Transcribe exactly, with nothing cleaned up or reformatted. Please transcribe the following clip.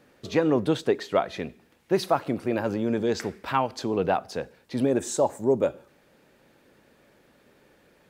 General dust extraction. This vacuum cleaner has a universal power tool adapter, which is made of soft rubber.